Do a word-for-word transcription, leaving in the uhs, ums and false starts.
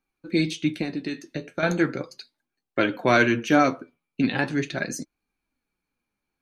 a PhD candidate at Vanderbilt, but acquired a job in advertising.